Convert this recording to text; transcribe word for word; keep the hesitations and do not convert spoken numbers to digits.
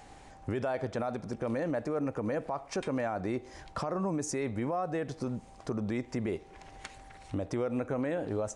විධායක ජනාධිපති ක්‍රමය, මැතිවරණ ක්‍රමය, පක්ෂ ක්‍රමය ආදී කරුණු මෙසේ විවාදයට තුඩු දී තිබේ. මැතිවරණ ක්‍රමය